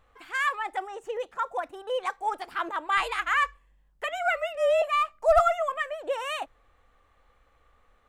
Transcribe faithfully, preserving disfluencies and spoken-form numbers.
ถ้ามันจะมีชีวิตครอบครัวที่ดีแล้วกูจะทำทำไมล่ะฮะก็นี่มันไม่ดีไงกูรู้อยู่ว่ามันไม่ดี